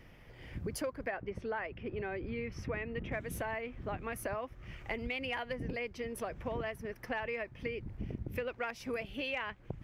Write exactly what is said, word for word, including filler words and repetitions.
We talk about this lake, you know, you've swam the Traversay like myself, and many other legends like Paul Asmuth, Claudio Plitt, Philip Rush, who are here